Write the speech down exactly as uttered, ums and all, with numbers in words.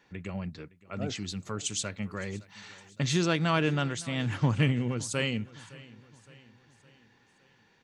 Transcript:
to go into, I think she was in first or second grade. And she's like, no, I didn't understand what anyone was saying.